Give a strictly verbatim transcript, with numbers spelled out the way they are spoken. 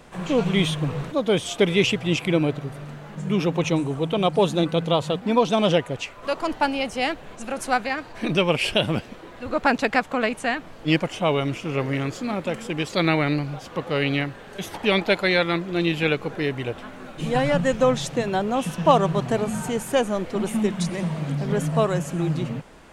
Tu blisko, no to jest czterdzieści pięć kilometrów. Dużo pociągów, bo to na Poznań ta trasa, nie można narzekać. Dokąd pan jedzie z Wrocławia? Do Warszawy. Długo pan czeka w kolejce? Nie patrzałem, szczerze mówiąc, no tak sobie stanąłem spokojnie. Jest piątek, a ja na, na niedzielę kupuję bilet. Ja jadę do Olsztyna, no sporo, bo teraz jest sezon turystyczny, także sporo jest ludzi.